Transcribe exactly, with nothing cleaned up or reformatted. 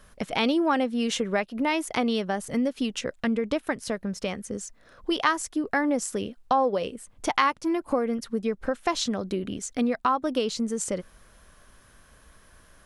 If any one of you should recognize any of us in the future under different circumstances, we ask you earnestly, always, to act in accordance with your professional duties and your obligations as citizens.